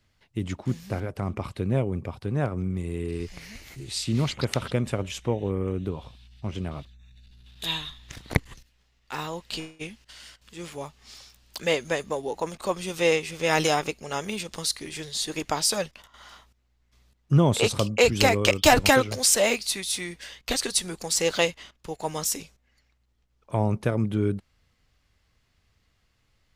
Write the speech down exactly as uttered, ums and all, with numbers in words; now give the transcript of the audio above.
Et du coup, tu as, un partenaire ou une partenaire. Mais sinon, je préfère quand même faire du sport euh, dehors, en général. Ah, ah, ok, je vois. Mais, mais bon, bon, comme, comme je vais, je vais aller avec mon ami, je pense que je ne serai pas seule. Non, ce Et, sera et plus, quel, quel, av- plus quel- quel avantageux. conseil tu, tu, qu'est-ce que tu me conseillerais pour commencer? En termes de